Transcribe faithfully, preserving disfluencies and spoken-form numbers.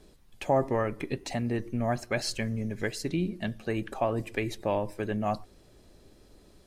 Torborg attended Northwestern University and played college baseball for the Northwestern